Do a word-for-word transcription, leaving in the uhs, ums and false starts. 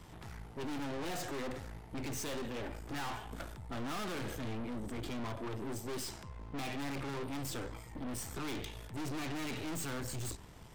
with even less grip, you can set it there. Now, another thing that they came up with is this magnetic little insert, and it's three. These magnetic inserts, you just